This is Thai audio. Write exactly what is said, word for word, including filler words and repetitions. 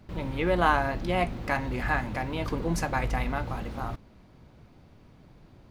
อย่างนี้เวลาแยกกันหรือห่างกันเนี่ยคุณอุ้มสบายใจมากกว่าหรือเปล่า